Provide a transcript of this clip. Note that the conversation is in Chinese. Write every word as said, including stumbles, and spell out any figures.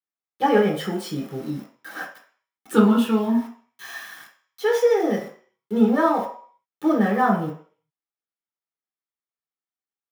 要有点出其不意。怎么说？就是你要不能让你